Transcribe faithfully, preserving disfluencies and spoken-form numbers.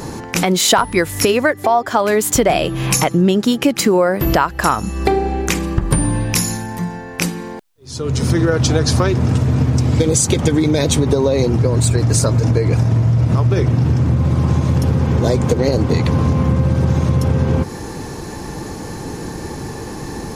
And shop your favorite fall colors today at minky couture dot com. So did you figure out your next fight? I'm going to skip the rematch with delay and going straight to something bigger. How big? Like the Ram big.